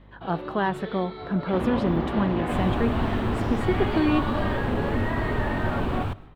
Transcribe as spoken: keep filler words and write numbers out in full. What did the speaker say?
of classical composers in the twentieth century, specifically